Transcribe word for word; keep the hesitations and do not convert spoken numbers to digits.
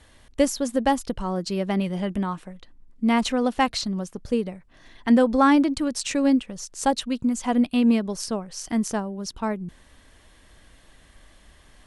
This was the best apology of any that had been offered. Natural affection was the pleader, and though blinded to its true interest, such weakness had an amiable source, and so was pardon.